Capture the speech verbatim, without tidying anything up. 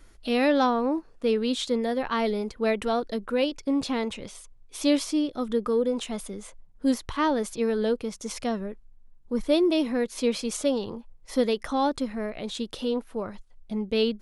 Ere long, they reached another island where dwelt a great enchantress, Circe of the golden tresses, whose palace Eurylochus discovered. Within they heard Circe singing, so they called to her and she came forth and bade